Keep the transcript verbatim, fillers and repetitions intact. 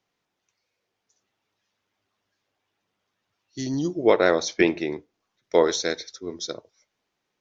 "He knew what I was thinking," the boy said to himself.